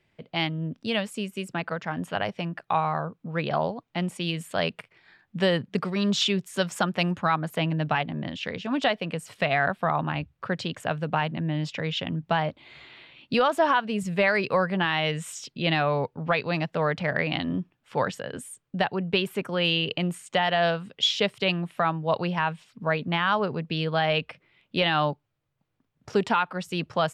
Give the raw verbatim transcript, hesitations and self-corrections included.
and, you know, sees these microtrends that I think are real and sees like the the green shoots of something promising in the Biden administration, which I think is fair for all my critiques of the Biden administration. But you also have these very organized, you know, right-wing authoritarian forces that would basically, instead of shifting from what we have right now, it would be like, you know, plutocracy plus